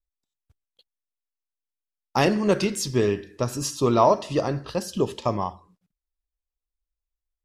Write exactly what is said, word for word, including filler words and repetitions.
Einhundert Dezibel, das ist so laut wie ein Presslufthammer.